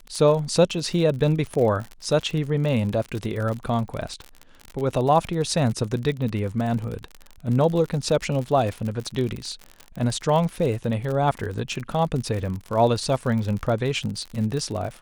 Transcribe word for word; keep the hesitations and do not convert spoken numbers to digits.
So, such as he had been before, such he remained after the Arab conquest, but with a loftier sense of the dignity of manhood, a nobler conception of life and of its duties, and a strong faith in a hereafter that should compensate him for all his sufferings and privations in this life.